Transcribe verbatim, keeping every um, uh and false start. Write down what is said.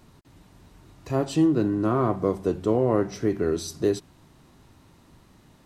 Touching the knob of the door triggers this.